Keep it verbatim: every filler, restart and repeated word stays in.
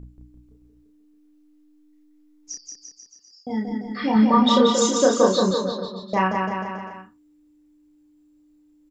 嗯，太阳光射出四色构成家。